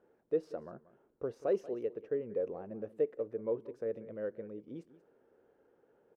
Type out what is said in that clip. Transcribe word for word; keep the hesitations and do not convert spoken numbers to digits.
This summer, precisely at the trading deadline in the thick of the most exciting American League East